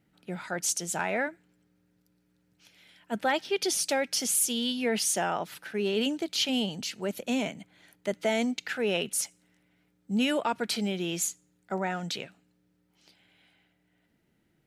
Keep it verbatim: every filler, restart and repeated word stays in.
your heart's desire, I'd like you to start to see yourself creating the change within that then creates new opportunities around you.